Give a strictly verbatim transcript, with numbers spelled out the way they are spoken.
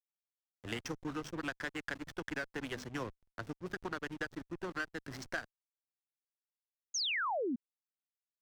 El hecho ocurrió sobre la calle Calixto Quirarte Villaseñor, a su cruce con avenida Circuito Real de Tezistán.